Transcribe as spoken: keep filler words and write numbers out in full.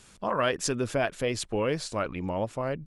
All right, said the fat-faced boy, slightly mollified.